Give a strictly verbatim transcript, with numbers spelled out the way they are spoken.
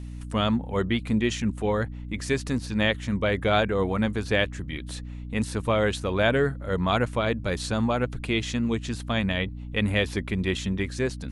from or be conditioned for existence and action by God or one of his attributes, insofar as the latter are modified by some modification which is finite and has a conditioned existence.